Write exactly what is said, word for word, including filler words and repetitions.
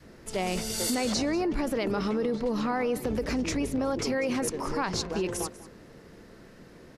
Day. Nigerian President Muhammadu Buhari said the country's military has crushed the ex-